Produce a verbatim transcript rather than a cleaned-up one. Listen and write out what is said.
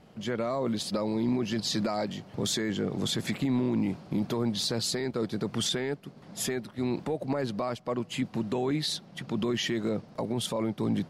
geral, ele se dá uma imunogenicidade, ou seja, você fica imune em torno de sessenta por cento a oitenta por cento, sendo que um pouco mais baixo para o tipo dois. Tipo dois chega, alguns falam em torno de